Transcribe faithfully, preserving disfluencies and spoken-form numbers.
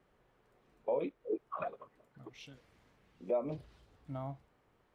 Boy? Oh shit. You got me? No.